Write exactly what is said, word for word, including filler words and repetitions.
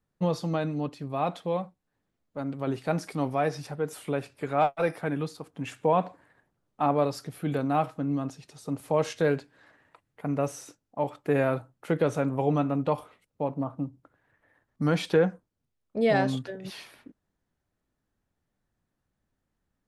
nur so mein Motivator, weil weil ich ganz genau weiß, ich habe jetzt vielleicht gerade keine Lust auf den Sport, aber das Gefühl danach, wenn man sich das dann vorstellt, kann das auch der Trigger sein, warum man dann doch Sport machen möchte. Ja, Und ich, stimmt.